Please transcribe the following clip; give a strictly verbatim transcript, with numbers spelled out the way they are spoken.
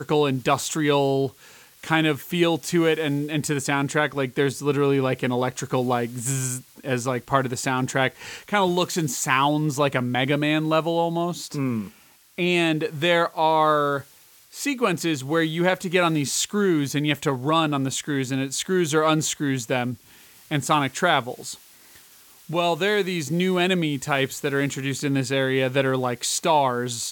industrial kind of feel to it and, and to the soundtrack. Like there's literally like an electrical like zzz as like part of the soundtrack. Kind of looks and sounds like a Mega Man level almost. Mm. And there are sequences where you have to get on these screws and you have to run on the screws, and it screws or unscrews them, and Sonic travels. Well, there are these new enemy types that are introduced in this area that are like stars,